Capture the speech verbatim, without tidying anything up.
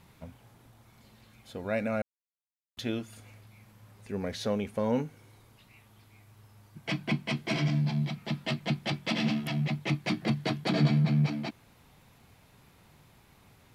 So right now I have Bluetooth through my Sony phone.